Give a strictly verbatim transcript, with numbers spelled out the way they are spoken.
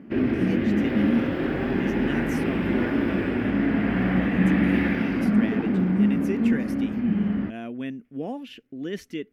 Pitch to E is not so good. It's a strategy, and it's interesting. Uh, when Walsh listed